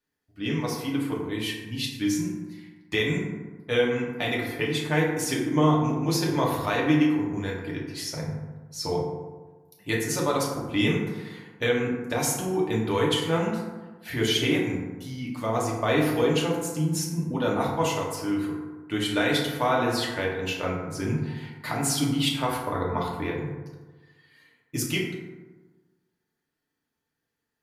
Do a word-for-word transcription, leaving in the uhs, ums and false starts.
Problem, was viele von euch nicht wissen, denn ähm, eine Gefälligkeit ist ja immer, muss ja immer freiwillig und unentgeltlich sein. So, jetzt ist aber das Problem, ähm, dass du in Deutschland für Schäden, die quasi bei Freundschaftsdiensten oder Nachbarschaftshilfe durch leichte Fahrlässigkeit entstanden sind, kannst du nicht haftbar gemacht werden. Es gibt